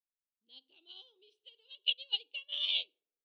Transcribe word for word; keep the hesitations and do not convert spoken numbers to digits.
仲間を見捨てるわけにはいかない。